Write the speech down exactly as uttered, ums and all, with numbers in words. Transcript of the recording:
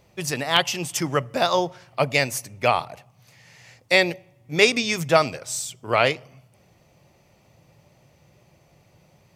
and actions to rebel against God. And maybe you've done this, right?